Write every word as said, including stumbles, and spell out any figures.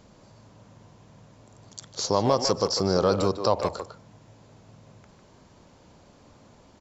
сломаться пацаны радио тапок